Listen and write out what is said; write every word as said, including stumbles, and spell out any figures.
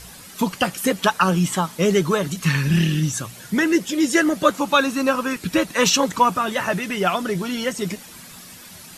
Faut que t'acceptes la harissa. Eh les gars, elle dit harissa. Même les Tunisiennes, mon pote, faut pas les énerver. Peut-être elles chantent quand elle parle ya habibi, ya omri, gouli, ya c'est...